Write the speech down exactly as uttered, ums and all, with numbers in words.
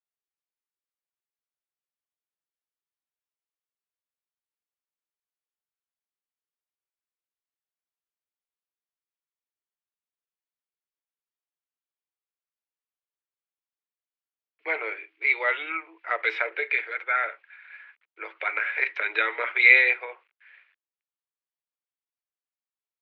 Bueno, igual, a pesar de que es verdad, los panas están ya más viejos.